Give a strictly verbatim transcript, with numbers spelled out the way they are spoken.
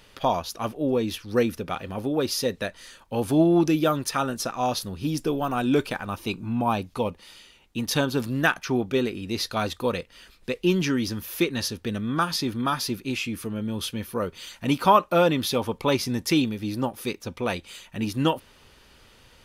past, I've always raved about him. I've always said that of all the young talents at Arsenal, he's the one I look at and I think, my God, in terms of natural ability, this guy's got it. The injuries and fitness have been a massive, massive issue from Emile Smith-Rowe. And he can't earn himself a place in the team if he's not fit to play. And he's not